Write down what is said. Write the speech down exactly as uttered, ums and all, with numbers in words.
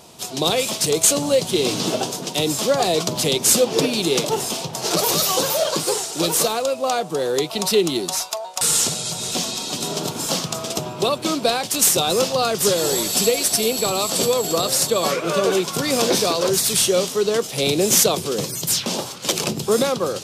Mike takes a licking, and Greg takes a beating. When Silent Library continues. Welcome back to Silent Library. Today's team got off to a rough start with only three hundred dollars to show for their pain and suffering. Remember,